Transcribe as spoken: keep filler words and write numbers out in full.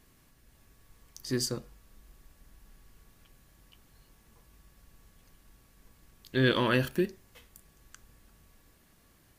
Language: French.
C'est ça. Euh, en R P?